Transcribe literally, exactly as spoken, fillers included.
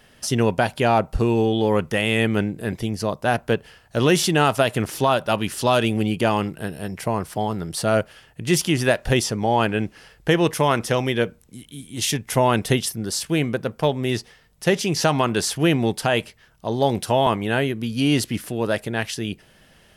into a backyard pool or a dam and, and things like that. But at least you know if they can float, they'll be floating when you go and, and, and try and find them. So it just gives you that peace of mind. And people try and tell me to you should try and teach them to swim, but the problem is teaching someone to swim will take a long time. You know, it'll be years before they can actually